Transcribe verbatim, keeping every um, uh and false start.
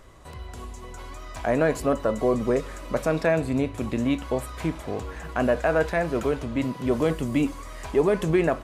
I know it's not the God way, but sometimes you need to delete off people, and at other times you're going to be you're going to be you're going to be in a